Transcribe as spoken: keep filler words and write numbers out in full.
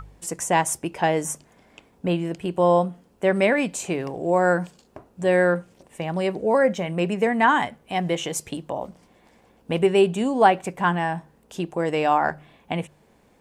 success because maybe the people they're married to or their family of origin, maybe they're not ambitious people. Maybe they do like to kind of keep where they are. And if